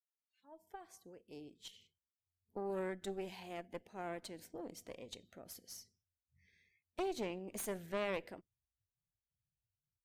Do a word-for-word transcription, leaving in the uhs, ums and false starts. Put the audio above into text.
How fast we age? Or do we have the power to influence the aging process? Aging is a very complex